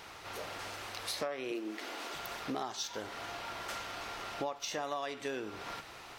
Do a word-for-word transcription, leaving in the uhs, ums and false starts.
saying, Master, what shall I do?